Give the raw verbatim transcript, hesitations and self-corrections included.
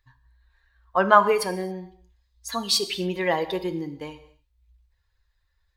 얼마 후에 저는 성희 씨의 비밀을 알게 됐는데